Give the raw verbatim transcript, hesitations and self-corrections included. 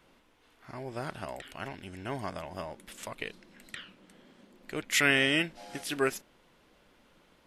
How will that help? I don't even know how that'll help. Fuck it. Go train. It's your birthday.